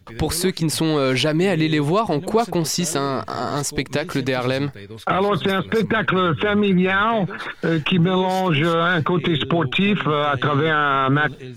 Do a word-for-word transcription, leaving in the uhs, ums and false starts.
Pour ceux qui ne sont jamais allés les voir, en quoi consiste un, un spectacle des Harlem? Alors, c'est un spectacle familial euh, qui mélange un côté sportif euh, à travers un match